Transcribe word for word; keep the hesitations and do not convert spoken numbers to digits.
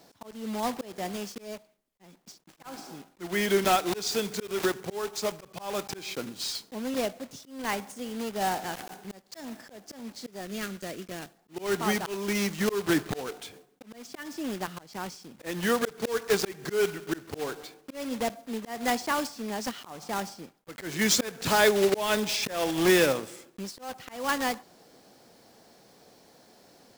逃离魔鬼的那些消息。We do not listen to the reports of the politicians. 我们也不听来自于那个呃政客政治的那样的一个报道。Lord, we believe your report. 我们相信你的好消息。And your report is a good report. 因为你的你的那消息呢是好消息。Because you said Taiwan shall live. 你说台湾呢